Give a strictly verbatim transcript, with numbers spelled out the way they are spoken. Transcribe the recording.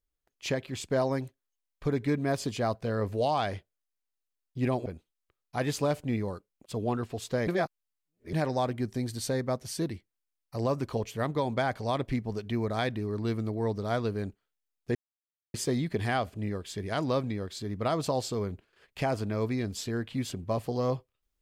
check your spelling, put a good message out there of why you don't win. I just left New York. It's a wonderful state. Yeah, it had a lot of good things to say about the city. I love the culture there. I'm going back. A lot of people that do what I do or live in the world that I live in, they say you can have New York City. I love New York City, but I was also in Casanova and Syracuse and Buffalo.